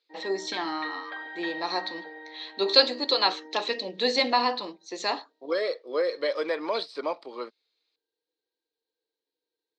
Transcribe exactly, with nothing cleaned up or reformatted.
On a fait aussi un, des marathons. Donc toi, du coup, t'en as, t'as fait ton deuxième marathon, c'est ça? Ouais, ouais, ben honnêtement, justement, pour revenir